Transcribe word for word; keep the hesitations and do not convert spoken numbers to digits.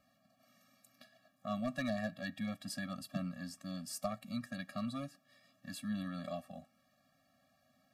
Um, one thing I, had, I do have to say about this pen is the stock ink that it comes with is really, really awful.